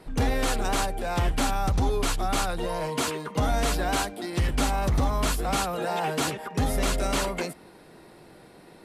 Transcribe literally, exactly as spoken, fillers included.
Pena que acabou a gente, mas já que tá com saudade, deixa então vem.